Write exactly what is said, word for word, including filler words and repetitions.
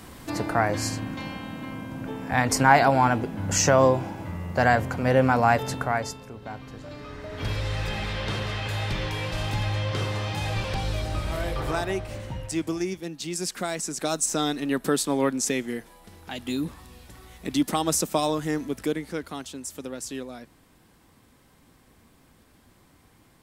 to Christ. And tonight I want to show that I've committed my life to Christ through baptism. All right, Vladik, do you believe in Jesus Christ as God's Son and your personal Lord and Savior? I do. And do you promise to follow him with good and clear conscience for the rest of your life?